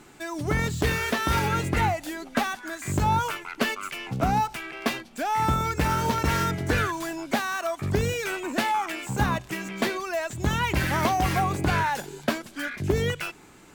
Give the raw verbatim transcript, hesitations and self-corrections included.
Wishing I was dead, you got me so mixed up. Don't know what I'm doing, got a feeling here inside. Kissed you last night, I almost died. If you keep